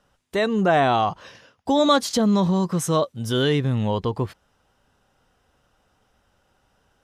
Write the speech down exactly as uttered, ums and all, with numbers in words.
ってんだよ。小町ちゃんの方こそずいぶん男ふ